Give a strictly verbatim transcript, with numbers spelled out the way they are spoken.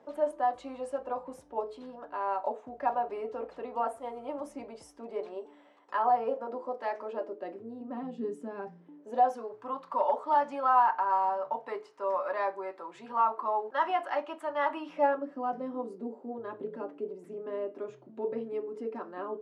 Stačí, že sa trochu spotím a ofúkame vietor, ktorý vlastne ani nemusí byť studený, ale jednoducho tá koža to tak vníma, že sa zrazu prudko ochladila a opäť to reaguje tou žihlavkou. Naviac, aj keď sa nadýcham chladného vzduchu, napríklad keď v zime trošku pobehnem, utekám na